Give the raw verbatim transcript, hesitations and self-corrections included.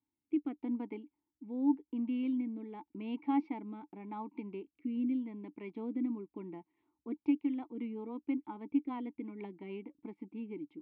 രണ്ടായിരത്തി പത്തൊൻപതിൽ വോഗ് ഇന്ത്യയിൽ നിന്നുള്ള മേഘ ശർമ്മ റണൌട്ടിൻ്റെ ക്വീനിൽ നിന്ന് പ്രചോദനം ഉൾക്കൊണ്ട് ഒറ്റയ്ക്കുള്ള ഒരു യൂറോപ്യൻ അവധിക്കാലത്തിനുള്ള ഗൈഡ് പ്രസിദ്ധീകരിച്ചു.